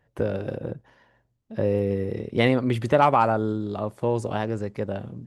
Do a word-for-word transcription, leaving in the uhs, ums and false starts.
ت- آه، يعني مش بتلعب على الألفاظ أو حاجة زي كده.